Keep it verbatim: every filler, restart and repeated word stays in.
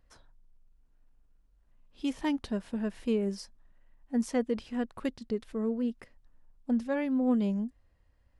He thanked her for her fears, and said that he had quitted it for a week, when the very morning